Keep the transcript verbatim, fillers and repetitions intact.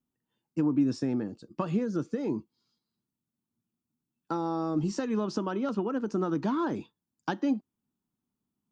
it would be the same answer. But here's the thing. Um, he said he loves somebody else, but what if it's another guy? I think